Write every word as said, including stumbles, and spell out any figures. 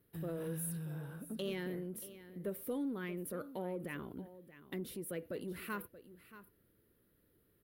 closed, uh, okay. and, and the phone lines the phone are all lines down. All down. And she's like, but you have, but you have.